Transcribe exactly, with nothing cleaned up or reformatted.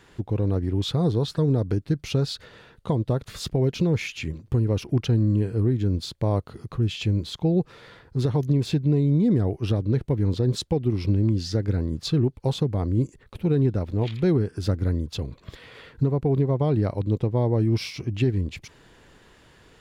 koronawirusa został nabyty przez kontakt w społeczności, ponieważ uczeń Regent's Park Christian School w zachodnim Sydney nie miał żadnych powiązań z podróżnymi z zagranicy lub osobami, które niedawno były za granicą. Nowa Południowa Walia odnotowała już dziewięć